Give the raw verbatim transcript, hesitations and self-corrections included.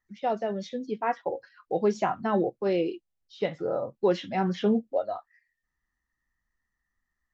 不需要再为生计发愁，我会想，那我会选择过什么样的生活呢？